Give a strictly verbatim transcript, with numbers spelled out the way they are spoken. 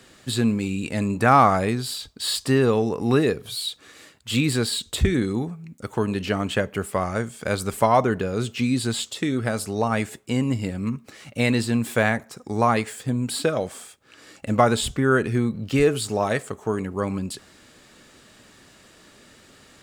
in me and dies still lives. Jesus too, according to John chapter five, as the Father does, Jesus too has life in him and is in fact life himself. And by the Spirit who gives life, according to Romans